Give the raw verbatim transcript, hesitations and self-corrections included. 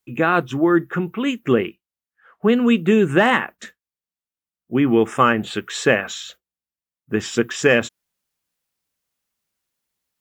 God's Word completely. When we do that, we will find success. This success